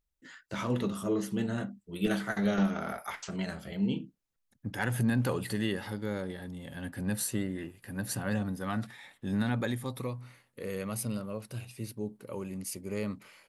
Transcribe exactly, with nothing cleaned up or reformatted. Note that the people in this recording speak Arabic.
تحاول تتخلص منها ويجي لك حاجة احسن منها، فاهمني؟ انت عارف ان انت قلت لي حاجة، يعني انا كان نفسي كان نفسي اعملها من زمان. لان انا بقالي فترة، آه، مثلا لما بفتح الفيسبوك او الانستجرام